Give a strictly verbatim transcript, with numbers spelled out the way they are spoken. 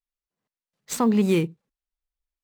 Sanglier.